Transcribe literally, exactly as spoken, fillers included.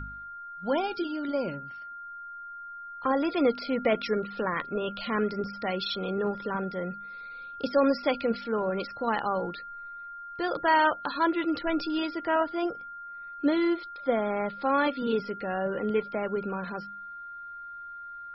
Where do you live? I live in a two-bedroom flat near Camden Station in North London. It's on the second floor and it's quite old. Built about one hundred twenty years ago, I think. Moved there five years ago and lived there with my husband.